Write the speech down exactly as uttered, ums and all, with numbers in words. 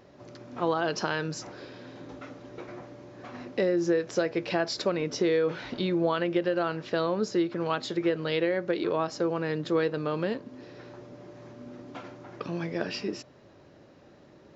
a lot of times is it's like a catch twenty-two. You want to get it on film so you can watch it again later, but you also want to enjoy the moment. Oh my gosh, he's